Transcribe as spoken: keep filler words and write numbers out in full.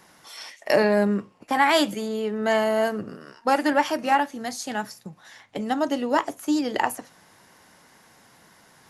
أم، كان عادي ما برضه الواحد بيعرف يمشي نفسه. انما دلوقتي للاسف